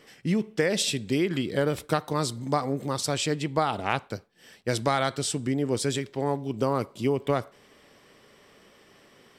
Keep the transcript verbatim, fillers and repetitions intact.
E o teste dele era ficar com as, uma sachê de barata. E as baratas subindo em você, a gente põe um algodão aqui, eu tô aqui.